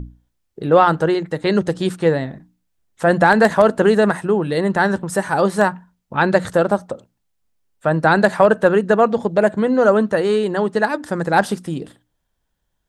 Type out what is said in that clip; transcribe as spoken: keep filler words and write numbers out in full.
اللي هو عن طريق انت كانه تكييف كده يعني. فانت عندك حوار التبريد ده محلول، لان انت عندك مساحه اوسع وعندك اختيارات اكتر. فانت عندك حوار التبريد ده برضو خد بالك منه، لو انت ايه ناوي تلعب فما تلعبش كتير.